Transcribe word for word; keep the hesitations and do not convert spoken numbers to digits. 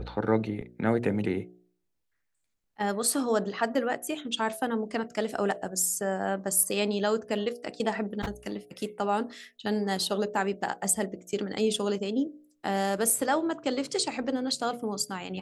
تتخرجي ناوي تعملي ايه؟ آه، بص هو لحد دلوقتي احنا مش عارفه انا ممكن اتكلف او لا، بس آه، بس يعني لو اتكلفت اكيد احب ان انا اتكلف اكيد طبعا، عشان الشغل بتاعي بيبقى اسهل بكتير من اي شغل تاني. آه، بس لو ما اتكلفتش احب ان انا اشتغل في مصنع يعني.